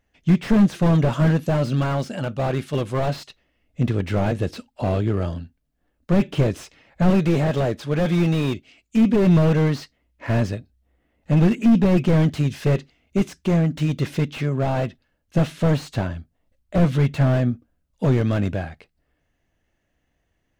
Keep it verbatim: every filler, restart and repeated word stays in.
You transformed one hundred thousand miles and a body full of rust into a drive that's all your own. Brake kits, L E D headlights, whatever you need, eBay Motors has it. And with eBay Guaranteed Fit, it's guaranteed to fit your ride the first time, every time, or your money back.